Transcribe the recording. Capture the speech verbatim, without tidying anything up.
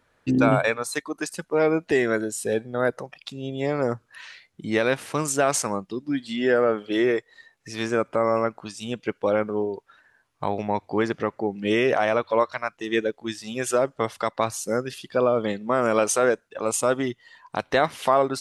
E tá, eu não sei quantas temporadas tem, mas a série não é tão pequenininha, não. E ela é fanzaça, mano. Todo dia ela vê, às vezes ela tá lá na cozinha preparando alguma coisa pra comer, aí ela coloca na T V da cozinha, sabe, pra ficar passando e fica lá vendo. Mano, ela sabe, ela sabe até a fala dos